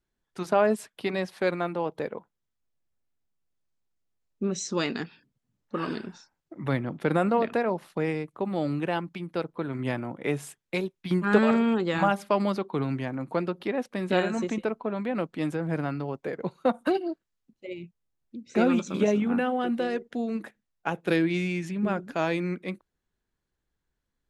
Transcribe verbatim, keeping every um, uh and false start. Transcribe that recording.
¿Tú sabes quién es Fernando Botero? Me suena, por lo menos, Bueno, Fernando creo. Botero fue como un gran pintor colombiano. Es el pintor Ah, ya, más famoso colombiano. Cuando quieras pensar ya, en un sí, sí, pintor colombiano, piensa en Fernando Botero. sí, sí, me lo Gaby, y me hay sonaba. una Creo banda de que... punk atrevidísima Ujú. acá en, en